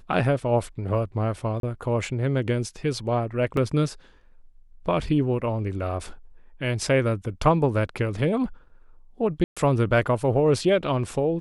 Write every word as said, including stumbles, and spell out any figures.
I have often heard my father caution him against his wild recklessness, but he would only laugh, and say that the tumble that killed him would be from the back of a horse yet unfold